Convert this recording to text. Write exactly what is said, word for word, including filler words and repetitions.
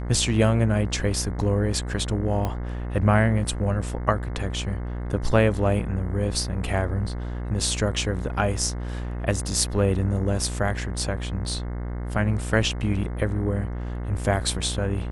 Mister Young and I traced the glorious crystal wall, admiring its wonderful architecture, the play of light in the rifts and caverns, and the structure of the ice as displayed in the less fractured sections, finding fresh beauty everywhere and facts for study.